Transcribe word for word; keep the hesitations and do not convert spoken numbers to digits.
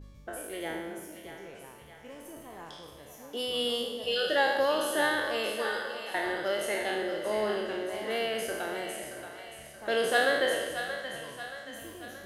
Y qué otra cosa, eh, bueno, carne puede ser carne de pollo, carne de res o carne de cerdo. Pero usualmente